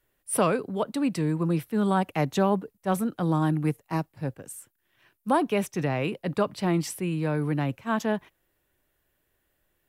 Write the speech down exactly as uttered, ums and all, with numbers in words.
So, what do we do when we feel like our job doesn't align with our purpose? My guest today, Adopt Change C E O Renee Carter,